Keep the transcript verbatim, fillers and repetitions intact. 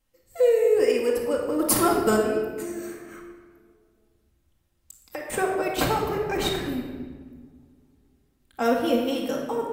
ايوه وتفضلي. I dropped my chocolate ice cream. Oh, here, here you go. Oh.